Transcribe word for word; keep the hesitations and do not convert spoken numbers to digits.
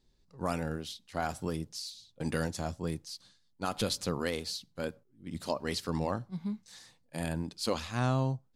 runners, triathletes, endurance athletes, not just to race, but you call it Race for More. Mm-hmm. And so how